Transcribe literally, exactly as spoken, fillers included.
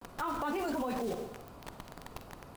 เอ้าตอนที่มึงขโมยกู